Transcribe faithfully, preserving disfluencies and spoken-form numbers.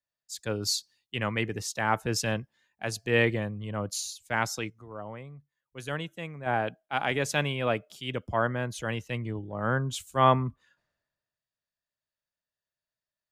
because, you know, maybe the staff isn't as big and, you know, it's fastly growing. Was there anything that, I I guess, any like key departments or anything you learned from